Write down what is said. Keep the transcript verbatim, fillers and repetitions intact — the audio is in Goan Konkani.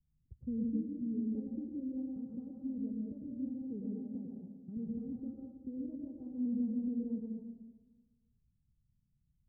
खंयचीच ईएसआयसी केंद्रां आसात जीं रक्तविज्ञान सेवा दितात आनी तांचो केंद्र प्रकार निदान केंद्र आसा?